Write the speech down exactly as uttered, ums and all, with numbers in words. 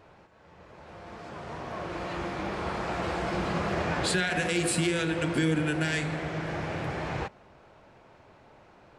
Shout out to A T L in the building tonight.